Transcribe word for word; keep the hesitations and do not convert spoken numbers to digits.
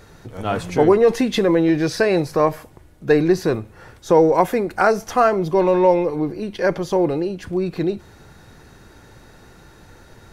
No, it's true. But when you're teaching them and you're just saying stuff, they listen. So I think as time's gone along with each episode and each week and each